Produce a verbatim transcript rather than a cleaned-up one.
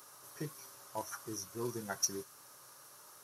peak of his building actually.